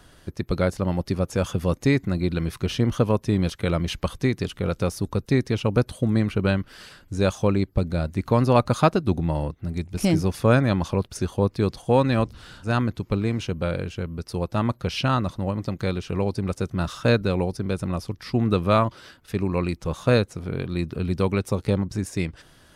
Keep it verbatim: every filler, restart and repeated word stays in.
ותיפגע אצלם המוטיבציה החברתית, נגיד למפגשים חברתיים, יש כאלה משפחתית, יש כאלה תעסוקתית, יש הרבה תחומים שבהם זה יכול להיפגע. דיכאון זו רק אחת הדוגמאות, נגיד בסקיזופרניה, מחלות פסיכוטיות כרוניות, זה המטופלים שב, שבצורתם הקשה, אנחנו רואים אותם כאלה שלא רוצים לצאת מהחדר, לא רוצים בעצם לעשות שום דבר, אפילו לא להתרחץ ולדאוג לצורכיהם הבסיסיים.